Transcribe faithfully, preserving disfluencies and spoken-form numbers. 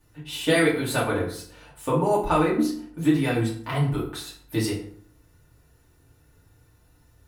Share it with someone else. For more poems, videos and books, visit